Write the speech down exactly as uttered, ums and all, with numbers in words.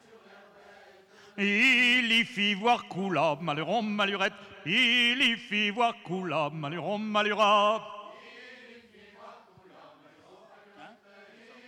Il y fit voir Coula, Maluron, Malurette. Il y fit voir Coula, Maluron, Malurette.